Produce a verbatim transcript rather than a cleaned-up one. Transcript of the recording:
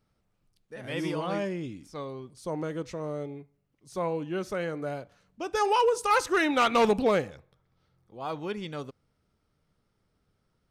Yeah, maybe right. only so so Megatron. So you're saying that, but then why would Starscream not know the plan? Why would he know the?